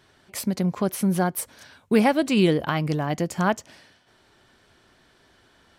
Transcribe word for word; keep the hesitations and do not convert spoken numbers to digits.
mit dem kurzen Satz "We have a deal" eingeleitet hat.